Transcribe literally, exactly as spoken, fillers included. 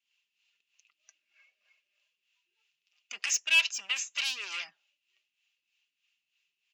так исправляйте быстрее